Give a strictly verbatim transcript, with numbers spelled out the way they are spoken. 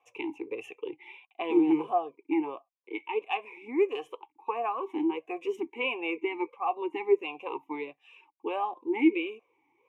cancer, basically. And mm-hmm. we have a hug, you know. I, I hear this quite often, like they're just in pain. They, they have a problem with everything in California. Well, maybe